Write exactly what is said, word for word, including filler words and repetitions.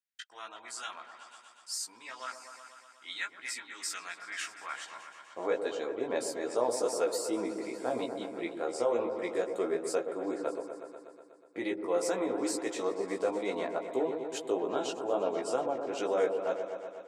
Клановый замок. Смело. Я приземлился на крышу башни. В это же время связался со всеми грехами и приказал им приготовиться к выходу. Перед глазами выскочило уведомление о том, что в наш клановый замок желают от...